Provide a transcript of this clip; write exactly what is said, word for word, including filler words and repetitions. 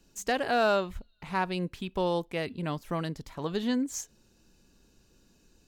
Instead of having people get, you know, thrown into televisions,